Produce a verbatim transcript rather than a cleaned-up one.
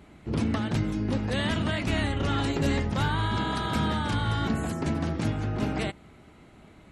Mujer de guerra y de paz.